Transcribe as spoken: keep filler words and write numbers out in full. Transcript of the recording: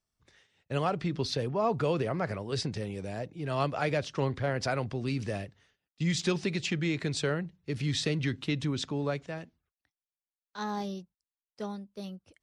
And a lot of people say, well, I'll go there. I'm not going to listen to any of that. You know, I'm, I got strong parents. I don't believe that. Do you still think it should be a concern if you send your kid to a school like that? I don't think